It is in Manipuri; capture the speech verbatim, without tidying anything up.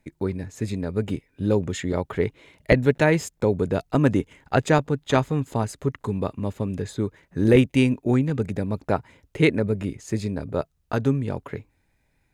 ꯑꯣꯏꯅ ꯁꯤꯖꯤꯟꯅꯕꯒꯤ ꯂꯧꯕꯁꯨ ꯌꯥꯎꯈ꯭ꯔꯦ꯫ ꯑꯦꯗꯚꯔꯇꯥꯏꯖ ꯇꯧꯕꯗ ꯑꯃꯗꯤ ꯑꯆꯥꯄꯣꯠ ꯆꯥꯐꯝ ꯐꯥꯁꯠ ꯐꯨꯗꯀꯨꯝꯕ ꯃꯐꯝꯗꯁꯨ ꯂꯩꯇꯦꯡ ꯑꯣꯏꯅꯕꯒꯤꯗꯃꯛꯇ ꯊꯦꯠꯅꯕꯒꯤ ꯁꯤꯖꯤꯟꯅꯕ ꯑꯗꯨꯝ ꯌꯥꯎꯈ꯭ꯔꯦ꯫